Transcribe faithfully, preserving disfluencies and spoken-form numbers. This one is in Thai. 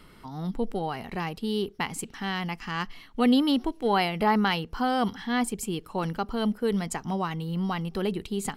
ของผู้ป่วยรายที่แปดสิบห้านะคะวันนี้มีผู้ป่วยรายใหม่เพิ่มห้าสิบสี่คนก็เพิ่มขึ้นมาจากเมื่อวานนี้วันนี้ตัวเลขอยู่ที่สา